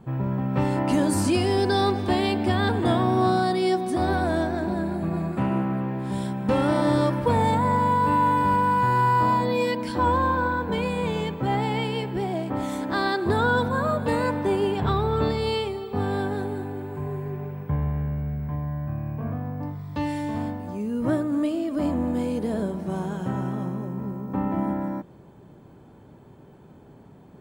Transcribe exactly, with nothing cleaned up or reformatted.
'Cause you don't think I know what you've done, but when you call me baby, I know I'm not the only one. You and me, we made a vow.